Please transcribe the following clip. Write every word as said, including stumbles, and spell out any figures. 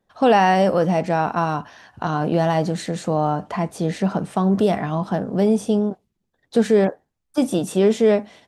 后来我才知道啊啊，原来就是说它其实是很方便，然后很温馨，就是自己其实是